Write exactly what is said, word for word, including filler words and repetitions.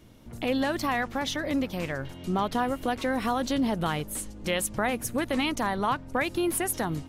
a low tire pressure indicator, multi-reflector halogen headlights, disc brakes with an anti-lock braking system,